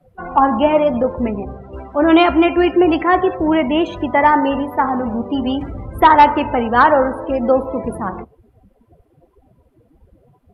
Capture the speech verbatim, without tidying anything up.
और गहरे दुख में हैं। उन्होंने अपने ट्वीट में लिखा कि पूरे देश की तरह मेरी सहानुभूति भी सारा के परिवार और उसके दोस्तों के साथ है।